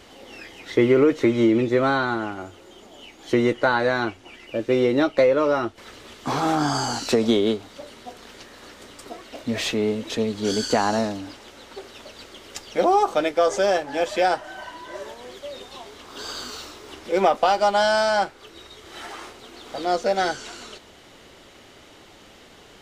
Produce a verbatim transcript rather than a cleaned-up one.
sử dụng lúc sử gì mình chỉ mà sử gì ta ra sử gì nhóc cây đó cả à sử gì nhớ sử sử gì lấy trà nữa哟可能高兴nhớ sử à ừ mà ba con à con nào xem nào